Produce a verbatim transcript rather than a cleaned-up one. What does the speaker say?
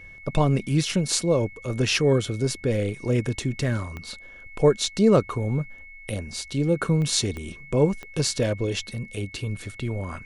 Upon the eastern slope of the shores of this bay lay the two towns, Port Steilacoom and Steilacoom City, both established in eighteen fifty-one.